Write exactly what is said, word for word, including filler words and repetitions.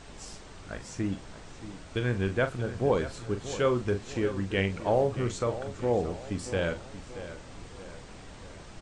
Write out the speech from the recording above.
I see. Then in a definite voice, which showed that she had regained all her self-control, he said,